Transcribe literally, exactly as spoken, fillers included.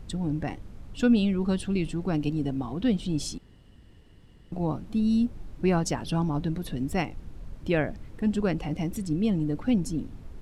中文版，说明如何处理主管给你的矛盾讯息。过第一，不要假装矛盾不存在；第二，跟主管谈谈自己面临的困境；